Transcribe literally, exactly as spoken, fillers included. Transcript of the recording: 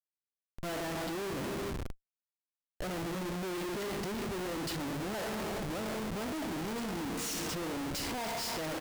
What I do, and when we get deeper into what, what, what it means to attach that